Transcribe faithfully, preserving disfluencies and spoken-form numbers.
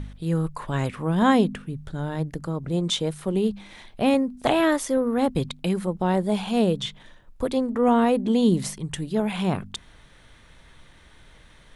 "You're quite right," replied the goblin cheerfully, "and there's a rabbit over by the hedge, putting dried leaves into your hat."